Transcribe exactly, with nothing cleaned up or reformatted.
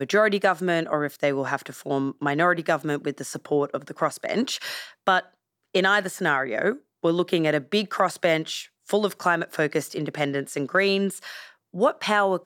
majority government or if they will have to form minority government with the support of the crossbench. But in either scenario, we're looking at a big crossbench full of climate-focused independents and Greens. What power